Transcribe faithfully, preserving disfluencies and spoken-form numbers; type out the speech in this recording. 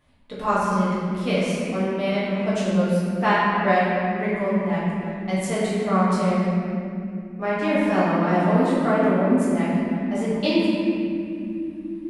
deposited kiss on Madame Hutchinglow's fat, red, wrinkled neck, and said to Frontier, "My dear fellow, I have always regarded a woman's neck as an infant